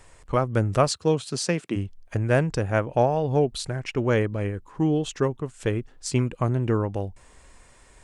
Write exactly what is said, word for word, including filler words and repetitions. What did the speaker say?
to have been thus close to safety, and then to have all hope snatched away by a cruel stroke of fate, seemed unendurable.